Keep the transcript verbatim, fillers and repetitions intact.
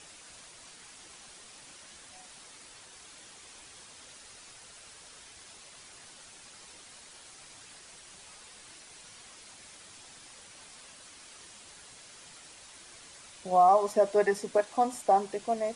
Wow, o sea, tú eres súper constante con eso.